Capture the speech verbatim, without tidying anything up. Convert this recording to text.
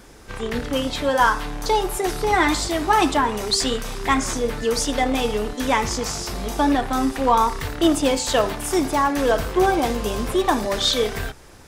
已经推出了。这一次虽然是外传游戏，但是游戏的内容依然是十分的丰富哦，并且首次加入了多人联机的模式。